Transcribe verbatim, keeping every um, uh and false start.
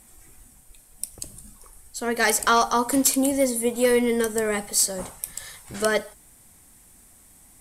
Sorry guys, I'll, I'll continue this video in another episode, but